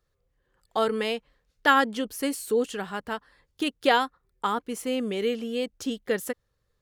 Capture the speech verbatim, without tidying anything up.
اور میں تعجب سے سوچ رہا تھا کہ کیا آپ اسے میرے لیے ٹھیک کر سکتے ہیں۔